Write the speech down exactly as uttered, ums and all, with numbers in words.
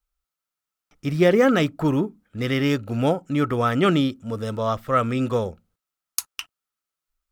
Iria rĩa Naikuru nĩ rĩrĩ ngumo nĩ ũndũ wa nyoni mũthemba wa flamingo.